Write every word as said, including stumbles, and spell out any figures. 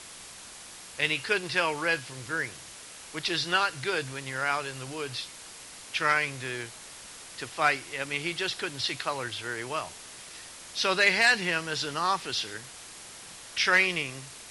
And he couldn't tell red from green, which is not good when you're out in the woods trying to to fight. I mean, he just couldn't see colors very well. So they had him as an officer training